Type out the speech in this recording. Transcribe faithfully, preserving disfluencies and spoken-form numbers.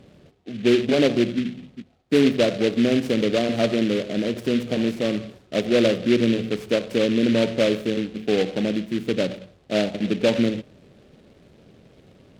the, one of the things that was mentioned around having a, an exchange commission as well as building infrastructure, minimal pricing for commodities so that uh, the government